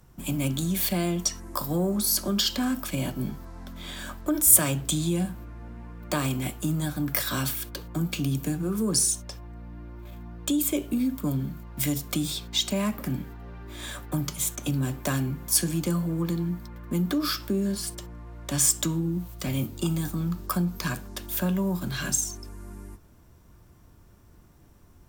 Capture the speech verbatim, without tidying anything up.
Energiefeld groß und stark werden und sei dir deiner inneren Kraft und Liebe bewusst. Diese Übung wird dich stärken und ist immer dann zu wiederholen, wenn du spürst, dass du deinen inneren Kontakt verloren hast.